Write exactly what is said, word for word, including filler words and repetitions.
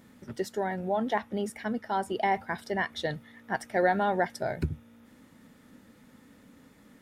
destroying one Japanese kamikaze aircraft in action at Karema Retto.